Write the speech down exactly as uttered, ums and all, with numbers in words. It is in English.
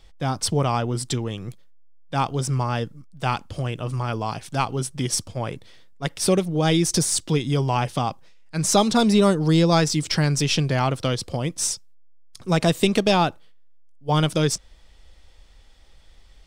That's what I was doing. That was my, that point of my life. That was this point. Like sort of ways to split your life up. And sometimes you don't realize you've transitioned out of those points. Like I think about one of those